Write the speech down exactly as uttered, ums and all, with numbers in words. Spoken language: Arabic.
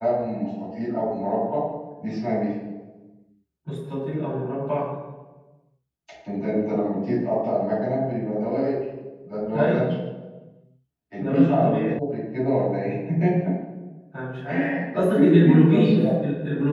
أو مستطيل أو مربع، دي اسمها بيف. مستطيل او مربع. أنت أنت لما بتيجي تقطع المكنة بيبقى دوائر، ده اللي هو ايوه، اللانشون. ده البيف ماشي عندكم طبيعي. غير كده ولا إيه؟ انا مش عارف قصدك. البلوبيف، البلوبيف